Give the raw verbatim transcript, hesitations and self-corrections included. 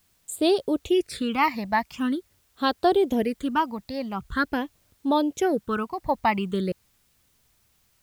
ସେ ଉଠି ଛିଡ଼ା ହେବା କ୍ଷଣି ହାତରେ ଧରିଥିବା ଗୋଟିଏ ଲଫାପା ମଞ୍ଚ ଉପରକୁ ଫୋପାଡ଼ି ଦେଲେ।